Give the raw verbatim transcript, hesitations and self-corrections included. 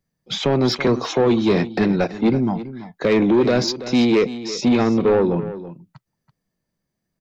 Sonas kelkfoje en la filmo kaj ludas tie sian rolon.